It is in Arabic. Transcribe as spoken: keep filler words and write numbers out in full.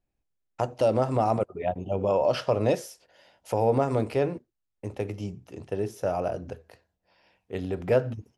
حتى مهما عملوا، يعني لو بقوا اشهر ناس، فهو مهما كان انت جديد، انت لسه على قدك. اللي بجد